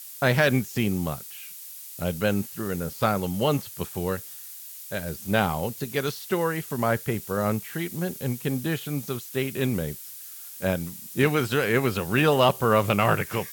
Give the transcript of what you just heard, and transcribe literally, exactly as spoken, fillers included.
I hadn't seen much. I'd been through an asylum once before, as now, to get a story for my paper on treatment and conditions of state inmates. And it was it was a real upper of an article.